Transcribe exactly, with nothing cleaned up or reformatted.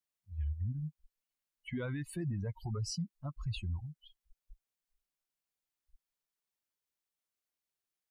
virgule, tu avais fait des acrobaties impressionnantes.